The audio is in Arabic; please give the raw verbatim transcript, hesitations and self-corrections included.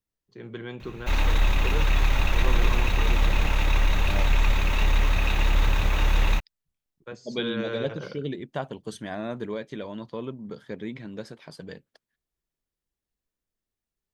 تمبلمنته بنفسك كده الموضوع بيبقى منطقي بس. طب المجالات آه، الشغل ايه بتاعت القسم؟ يعني انا دلوقتي لو انا طالب خريج هندسة حسابات